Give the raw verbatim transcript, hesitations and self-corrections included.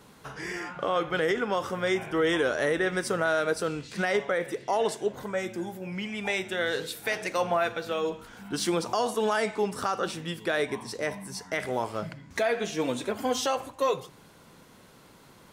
Oh, ik ben helemaal gemeten door Hidde. Hidde heeft met zo'n uh, met zo'n knijper heeft hij alles opgemeten. Hoeveel millimeter vet ik allemaal heb en zo. Dus jongens, als het online komt, gaat alsjeblieft kijken. Het is echt, het is echt lachen. Kijk eens jongens, ik heb gewoon zelf gekookt.